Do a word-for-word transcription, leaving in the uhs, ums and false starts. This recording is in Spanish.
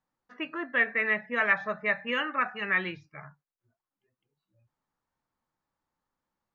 Y perteneció a la Asociación Racionalista.